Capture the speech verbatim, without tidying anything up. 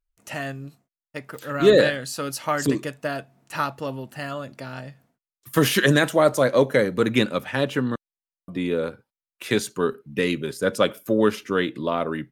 ten, pick around yeah. there. So it's hard so, to get that top level talent guy. For sure. And that's why it's like, okay. But again, of Hatcher, Dia, Kispert, Davis, that's like four straight lottery